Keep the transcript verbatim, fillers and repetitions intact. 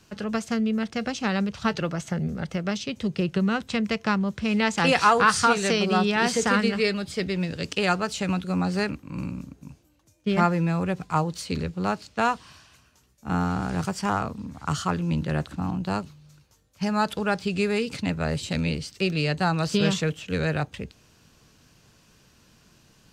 მხატვრობასთან მიმართებაში, არამედ მხატვრობასთან მიმართებაში, თუ გეგმავთ შემდეგ გამოფენას, ახალ სერიას, ისეთი დიდი ემოციები მივიღე. კი, ალბათ შემოდგომაზე გავიმეორებ აუცილებლად და რაღაცა ახალი მინდა, რა თქმა უნდა. თემატურად იგივე იქნება ეს ჩემი სტილია და ამას ვერ შევცვლი ვერაფრით.